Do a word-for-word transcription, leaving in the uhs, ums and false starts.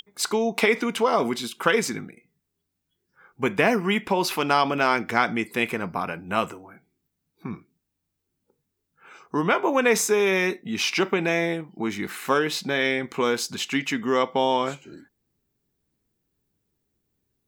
school K through twelve, which is crazy to me. But that repost phenomenon got me thinking about another one. Hmm. Remember when they said your stripper name was your first name plus the street you grew up on? Street.